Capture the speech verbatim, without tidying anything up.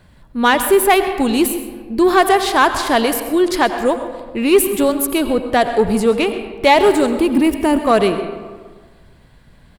Merseyside police দু হাজার সাত সালে স্কুল ছাত্র রিস জোনসকে হত্যার অভিযোগে তেরো জনকে গ্রেফতার করে।